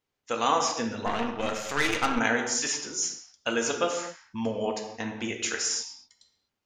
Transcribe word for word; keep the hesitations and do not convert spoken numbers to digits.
The last in the line were three unmarried sisters, Elizabeth, Maud and Beatrice.